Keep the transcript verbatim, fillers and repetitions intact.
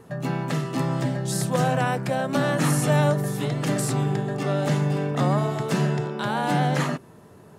Just what I got myself into, but all I